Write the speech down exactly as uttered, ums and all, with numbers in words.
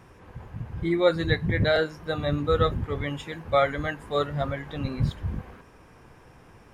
He was elected as the Member of Provincial Parliament for Hamilton East.